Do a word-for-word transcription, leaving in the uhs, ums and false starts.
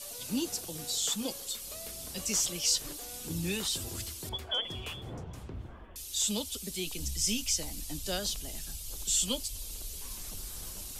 Niet ontsnopt. Het is slechts neusvocht. Snot betekent ziek zijn en thuisblijven. Snot